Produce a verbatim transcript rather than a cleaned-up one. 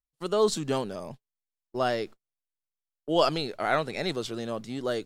for those who don't know, like, well, I mean, I don't think any of us really know. Do you like